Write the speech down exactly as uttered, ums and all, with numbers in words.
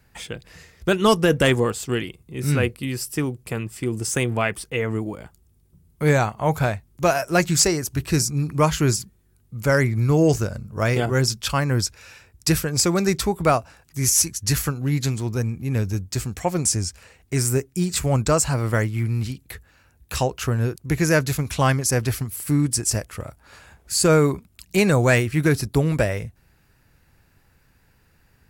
But not that diverse, really. It's mm. like you still can feel the same vibes everywhere. Yeah, okay. But like you say, it's because Russia is very northern, right? Yeah. Whereas China is different. So when they talk about these six different regions or then, you know, the different provinces, is that each one does have a very unique culture in it because they have different climates, they have different foods, et cetera. So in a way, if you go to Dongbei,